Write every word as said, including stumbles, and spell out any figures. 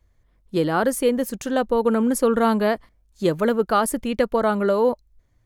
எல்லாரும் சேர்ந்து சுற்றுலா போகணும்னு சொல்றாங்க, எவ்வளவு காசு தீட்ட போறாங்களோ.